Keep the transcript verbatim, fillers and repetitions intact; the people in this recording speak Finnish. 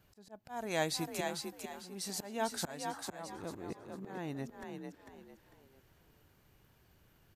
Missä sä pärjäisit, pärjäisit ja, ja missä sä jaksaisit ja, ja, ja, ja näin, että